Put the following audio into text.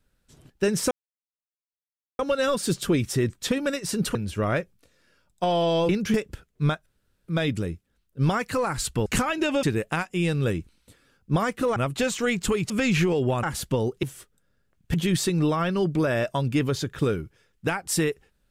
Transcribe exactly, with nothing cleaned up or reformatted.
Then some, someone else has tweeted two minutes and twins, right, of Indrip Ma- Madeley. Michael Aspel kind of did it at Ian Lee. Michael, and I've just retweeted a visual one. Aspel, if producing Lionel Blair on Give Us a Clue. That's it.